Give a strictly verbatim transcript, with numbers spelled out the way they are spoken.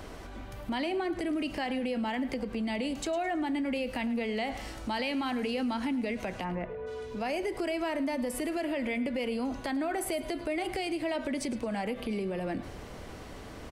மலையமான் திருமுடிக்காரியுடைய மரணத்துக்கு பின்னாடி சோழ மன்னனுடைய கண்களில் மலையமானுடைய மகன்கள் பட்டாங்க. வயது குறைவா இருந்த அந்த சிறுவர்கள் ரெண்டு பேரையும் தன்னோட சேர்த்து பிணை கைதிகளா பிடிச்சிட்டு போனாரு கிள்ளிவளவன்.